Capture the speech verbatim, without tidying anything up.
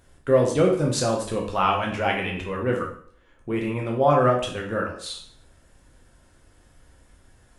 Girls yoke themselves to a plow and drag it into a river, wading in the water up to their girdles.